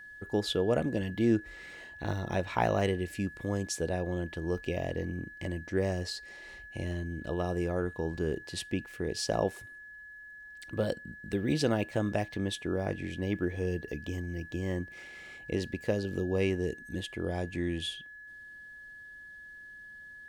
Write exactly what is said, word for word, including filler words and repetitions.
So what I'm going to do, uh, I've highlighted a few points that I wanted to look at and, and address and allow the article to, to speak for itself. But the reason I come back to Mister Rogers' Neighborhood again and again is because of the way that Mister Rogers